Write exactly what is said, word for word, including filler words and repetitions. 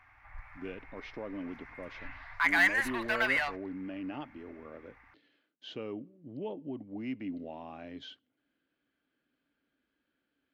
that are struggling with depression. I got in this book, don't know, or we may not be aware of it. So what would we be wise